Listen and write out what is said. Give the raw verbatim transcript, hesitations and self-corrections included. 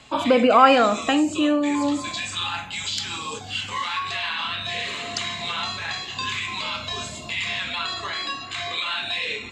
Baby oil, thank you.